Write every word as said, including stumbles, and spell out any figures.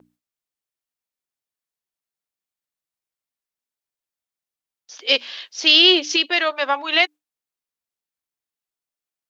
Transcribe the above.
S eh, sí, sí, pero me va muy len